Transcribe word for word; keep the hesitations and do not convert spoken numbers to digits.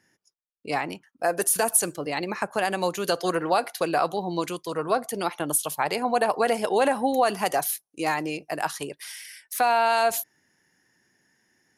يعني بس ذات سمبل، يعني ما حكون أنا موجودة طول الوقت ولا أبوهم موجود طول الوقت إنه إحنا نصرف عليهم، ولا ولا ولا هو الهدف يعني الأخير. ف